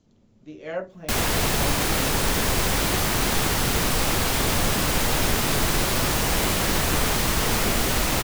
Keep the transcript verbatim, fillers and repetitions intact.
The airplane...